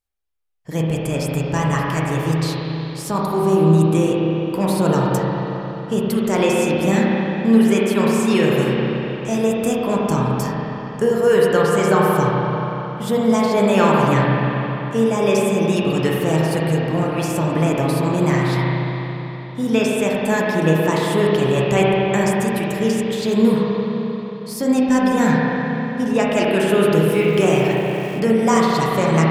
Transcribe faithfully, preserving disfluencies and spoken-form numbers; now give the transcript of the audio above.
répétait Stepan Arkadievitch, sans trouver une idée consolante. Et tout allait si bien, nous étions si heureux. Elle était contente, heureuse dans ses enfants. Je ne la gênais en rien, et la laissais libre de faire ce que bon lui semblait dans son ménage. Il est certain qu'il est fâcheux qu'elle ait été institutrice chez nous. Ce n'est pas bien. Il y a quelque chose de vulgaire, de lâche à faire la